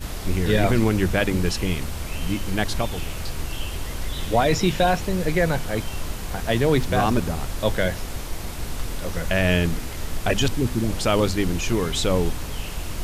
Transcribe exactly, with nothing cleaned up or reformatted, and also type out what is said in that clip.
here, yeah. even when you're betting this game, the, the next couple games. Why is he fasting again? I I, I know he's fasting. Ramadan. Okay. Okay. And I just looked it up because I wasn't even sure. So